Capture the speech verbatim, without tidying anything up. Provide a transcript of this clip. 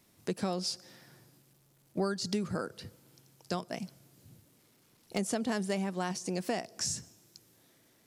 because words do hurt, don't they? And sometimes they have lasting effects.